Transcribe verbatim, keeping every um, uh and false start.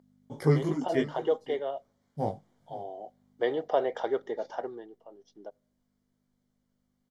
결국은 메뉴판의 이제 가격대가 어, 어 메뉴판의 가격대가 다른 메뉴판을 준다.